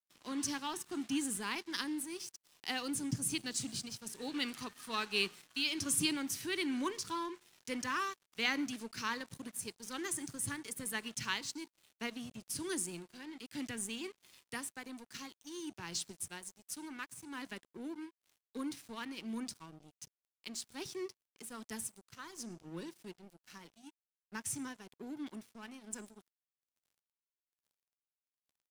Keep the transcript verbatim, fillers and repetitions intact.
und herauskommt diese Seitenansicht. Äh, uns interessiert natürlich nicht, was oben im Kopf vorgeht. Wir interessieren uns für den Mundraum, denn da werden die Vokale produziert. Besonders interessant ist der Sagittalschnitt, weil wir hier die Zunge sehen können. Und ihr könnt da sehen, dass bei dem Vokal I beispielsweise die Zunge maximal weit oben und vorne im Mundraum liegt. Entsprechend ist auch das Vokalsymbol für den Vokal I maximal weit oben und vorne in unserem